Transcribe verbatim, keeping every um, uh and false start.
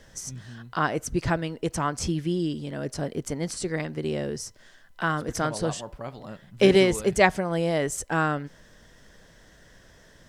Mm-hmm. Uh, it's becoming, it's on T V, you know, it's on, it's in Instagram videos. Um, it's, it's on social. A lot more prevalent. Visually. It is. It definitely is. Um,